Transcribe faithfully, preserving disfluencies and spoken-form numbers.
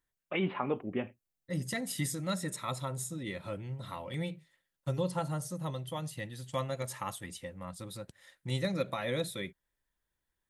非常的普遍。哎，这样其实那些茶餐室也很好，因为很多茶餐室他们赚钱就是赚那个茶水钱嘛，是不是？你这样子摆热水